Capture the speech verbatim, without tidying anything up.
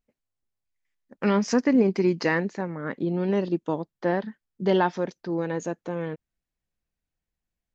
Non so dell'intelligenza, ma in un Harry Potter della fortuna, esattamente.